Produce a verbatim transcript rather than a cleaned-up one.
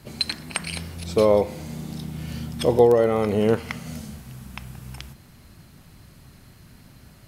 So I'll go right on here.